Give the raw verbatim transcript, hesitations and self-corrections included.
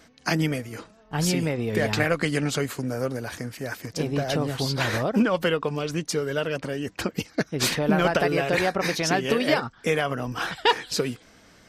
Año y medio. Año sí, y medio te ya. Te aclaro que yo no soy fundador de la agencia hace ochenta años. ¿He dicho años. fundador? No, pero como has dicho, de larga trayectoria. ¿He dicho de larga no trayectoria larga. profesional sí, tuya? Era, era broma. Soy